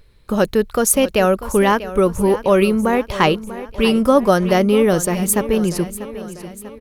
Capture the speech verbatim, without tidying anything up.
ঘটোৎকচে তেওঁৰ খুড়াক প্ৰভু অৰিম্বাৰ ঠাইত প্ৰিঙ্গগণ্ডানীৰ ৰজা হিচাপে নিযুক্ত